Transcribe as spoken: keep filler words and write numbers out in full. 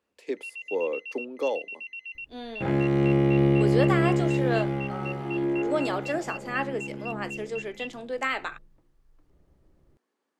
tips 或忠告吗？嗯，我觉得大家就是，嗯，如果你要真的想参加这个节目的话，其实就是真诚对待吧。